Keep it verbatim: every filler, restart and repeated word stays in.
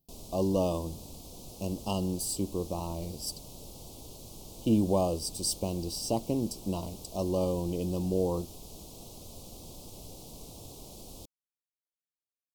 alone and unsupervised. He was to spend a second night alone in the morgue.